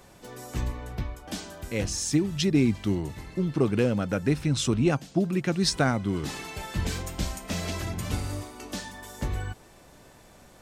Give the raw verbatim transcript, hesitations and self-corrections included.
É seu direito. Um programa da Defensoria Pública do Estado.